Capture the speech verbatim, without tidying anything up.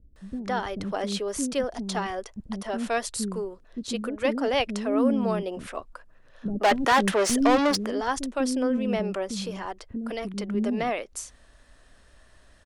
died while she was still a child at her first school. She could recollect her own morning frock. But that was almost the last personal remembrance she had connected with the Merritts.